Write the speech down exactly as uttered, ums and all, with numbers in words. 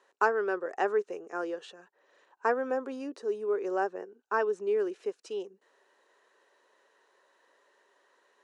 I remember everything, Alyosha. I remember you till you were eleven. I was nearly fifteen.